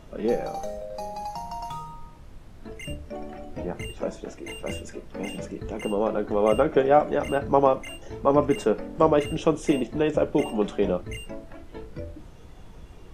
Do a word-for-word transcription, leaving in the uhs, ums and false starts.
Oh yeah. Ja, ich weiß, wie das geht, ich weiß, wie das geht, ich weiß, wie das geht. Danke, Mama, danke, Mama, danke. Ja, ja, ja, Mama, Mama, bitte. Mama, ich bin schon zehn, ich bin jetzt ein Pokémon-Trainer.